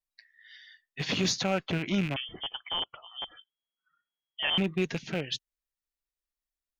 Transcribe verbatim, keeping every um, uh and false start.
If you start your email, let me be the first.